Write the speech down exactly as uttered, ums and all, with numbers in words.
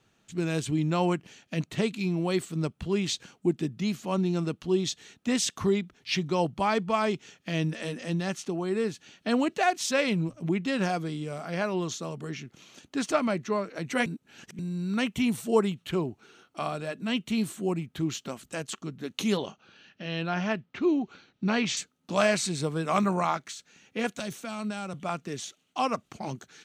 as we know it, and taking away from the police with the defunding of the police. This creep should go bye-bye, and, and, and that's the way it is. And with that saying, we did have a, uh, I had a little celebration. This time I, draw, I drank nineteen forty-two, uh, that nineteen forty-two stuff. That's good, tequila. And I had two nice glasses of it on the rocks after I found out about this other punk